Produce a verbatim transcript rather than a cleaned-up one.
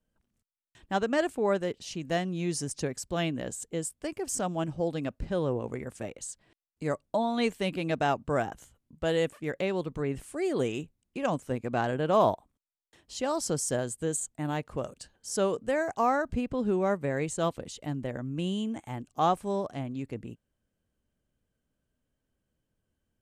Now, the metaphor that she then uses to explain this is, think of someone holding a pillow over your face. You're only thinking about breath, but if you're able to breathe freely, you don't think about it at all. She also says this, and I quote, "So there are people who are very selfish, and they're mean and awful, and you can be